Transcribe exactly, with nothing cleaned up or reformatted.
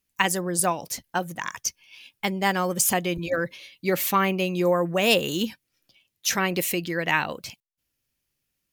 as a result of that. And then all of a sudden you're you're finding your way, trying to figure it out.